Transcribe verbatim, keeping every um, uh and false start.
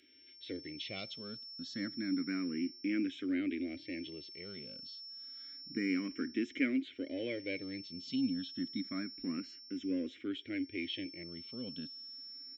serving Chatsworth, the San Fernando Valley, and the surrounding Los Angeles areas. They offer discounts for all our veterans and seniors fifty-five plus, as well as first-time patient and referral discounts.